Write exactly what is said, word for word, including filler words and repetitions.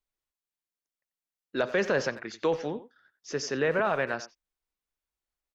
La festa de Sant Cristòfol se celebra a Benastre.